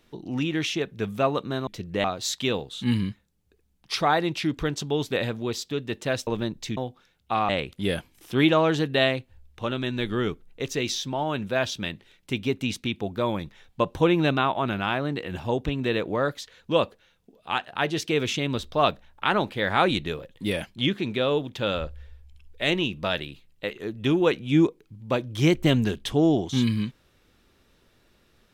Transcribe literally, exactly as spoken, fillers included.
leadership, developmental today, uh, skills. Mm-hmm. Tried and true principles that have withstood the test relevant to uh, day. Yeah. three dollars a day, put them in the group. It's a small investment to get these people going. But putting them out on an island and hoping that it works, look, I, I just gave a shameless plug. I don't care how you do it. Yeah. You can go to anybody, do what you, but get them the tools. Mm-hmm.